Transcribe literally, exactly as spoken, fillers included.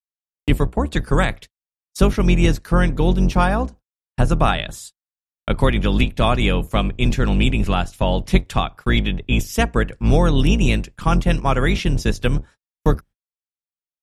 If reports are correct, social media's current golden child has a bias. According to leaked audio from internal meetings last fall, TikTok created a separate, more lenient content moderation system for